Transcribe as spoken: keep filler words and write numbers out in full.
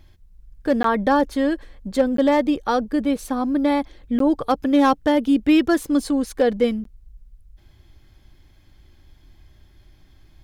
Canada च जंगलै दी अग्ग दे सामनै लोक अपने आपै गी बेबस मसूस करदे न।